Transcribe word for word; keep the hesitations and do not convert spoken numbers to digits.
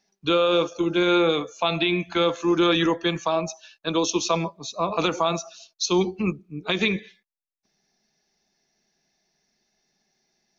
the through the funding uh, through the European funds and also some other funds. So I think